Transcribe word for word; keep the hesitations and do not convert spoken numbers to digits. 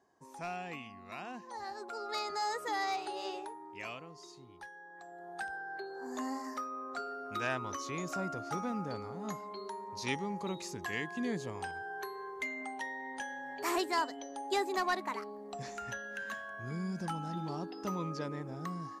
さいは？あ、ごめんなさい。よろしい。でも小さいと不便だよな。自分からキスできねえじゃん。大丈夫、用事登るから。ムードも何もあったもんじゃねえな。